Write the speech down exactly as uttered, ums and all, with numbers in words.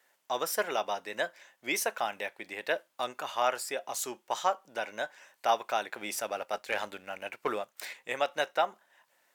අවසර ලබා දෙන වීසා කාණ්ඩයක් විදිහට අංක හාරසිය අසූ පහ දරන తాවකාලික වීසා බලපත්‍රය හඳුන්වන්නට පුළුවන්. එහෙමත් නැත්නම්